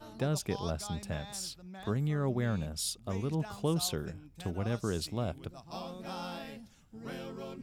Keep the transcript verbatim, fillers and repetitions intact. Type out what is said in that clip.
does get less intense. Bring your awareness a little closer to whatever is left.